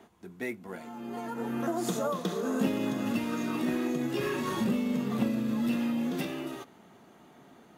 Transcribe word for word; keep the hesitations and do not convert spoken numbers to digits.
the big break.